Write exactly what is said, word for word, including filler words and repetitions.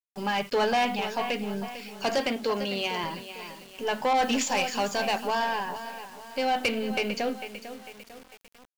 ไม้ตัวแรกเนี่ยเขาเป็นเขาจะเป็นตัวเมียแล้วก็นิสัยเขาจะแบบว่าเรียกว่าเป็นเป็นเจ้า